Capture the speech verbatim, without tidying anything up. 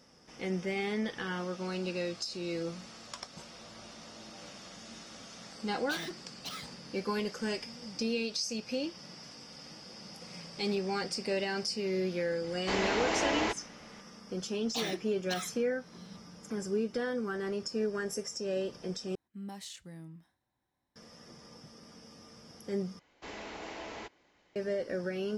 And then uh, we're going to go to Network. You're going to click D H C P, and you want to go down to your LAN network settings and change the I P address here, as we've done, one ninety-two dot one sixty-eight, and change Mushroom. And give it a range